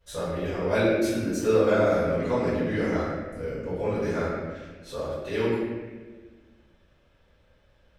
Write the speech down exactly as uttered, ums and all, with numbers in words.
Så vi har jo altid et sted at være, når vi kommer i de byer her, øh, på grund af det her. Så det er jo